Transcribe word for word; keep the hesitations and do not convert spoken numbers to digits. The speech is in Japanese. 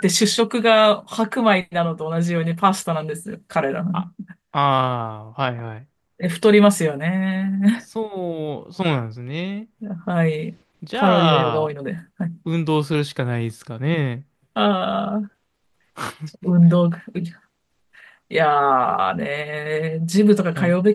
で主食が白米なのと同じようにパスタなんですよ、彼らの。あ、ああ、はいはい。え、太りますよね。そう、そうなんですね。はい。じカロリーの量がゃあ、多いので。はい、運動するしかないですかね。ああ、運動が。いやーねー、ジムとか通はい。うべ